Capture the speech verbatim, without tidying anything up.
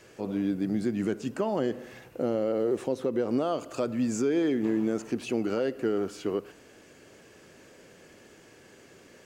Du, des musées du Vatican, et euh, François Bernard traduisait une, une inscription grecque sur